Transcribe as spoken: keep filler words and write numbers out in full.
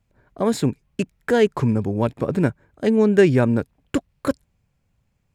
ꯑꯃꯁꯨꯡ ꯏꯀꯥꯏ ꯈꯨꯝꯅꯕ ꯋꯥꯠꯄ ꯑꯗꯨꯅ ꯑꯩꯉꯣꯟꯗ ꯌꯥꯝꯅ ꯇꯨꯀꯠ...